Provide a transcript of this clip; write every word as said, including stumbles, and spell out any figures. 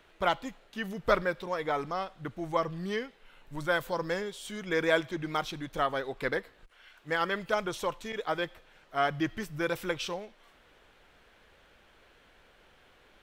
pratiques qui vous permettront également de pouvoir mieux vous informer sur les réalités du marché du travail au Québec, mais en même temps de sortir avec euh, des pistes de réflexion